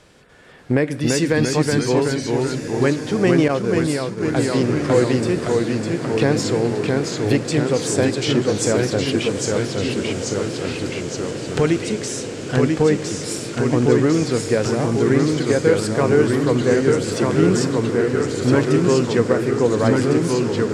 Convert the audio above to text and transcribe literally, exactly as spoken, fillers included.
Makes this event possible when too many others have been prohibited, cancelled, victims of censorship and self-censorship. Politics and poetics on the ruins of Gaza brings together scholars from various disciplines, from multiple geographical horizons,